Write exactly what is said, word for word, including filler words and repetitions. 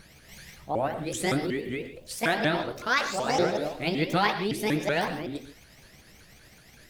Or you send you send no type and you try these things well.